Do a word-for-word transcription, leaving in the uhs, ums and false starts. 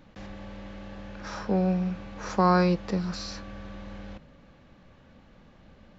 фу файтерс